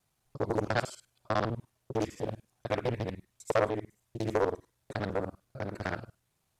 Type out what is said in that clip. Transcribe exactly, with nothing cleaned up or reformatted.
o gwmpas, ond, weithiau, erbyn hyn, stori i fod ganddo yn cael.